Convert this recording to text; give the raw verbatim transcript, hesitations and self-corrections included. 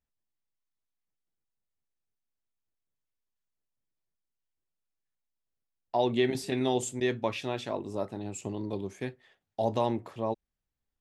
Al gemi senin olsun diye başına çaldı zaten en sonunda Luffy. Adam kral.